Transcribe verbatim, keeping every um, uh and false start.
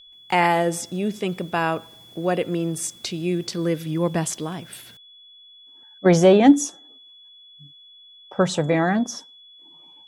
as you think about what it means to you to live your best life? Resilience, perseverance,